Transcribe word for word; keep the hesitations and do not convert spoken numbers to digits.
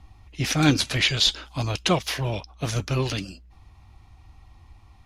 He finds Vicious on the top floor of the building.